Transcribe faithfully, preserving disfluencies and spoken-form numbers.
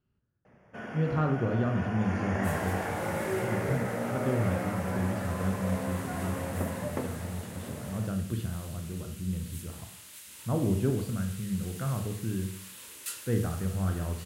因为他如果要邀你去面试的话，他对我来讲，我们想跟公司然后讲你不想要的话，你就婉拒面试就好。然后我觉得我是蛮幸运的，我刚好都是被打电话邀请，